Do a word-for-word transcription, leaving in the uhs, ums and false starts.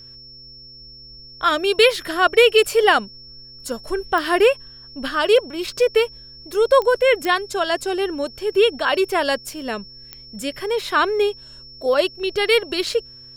আমি বেশ ঘাবড়ে গেছিলাম যখন পাহাড়ে ভারী বৃষ্টিতে দ্রুতগতির যান চলাচলের মধ্যে দিয়ে গাড়ি চালাচ্ছিলাম, যেখানে সামনে কয়েক মিটারের বেশি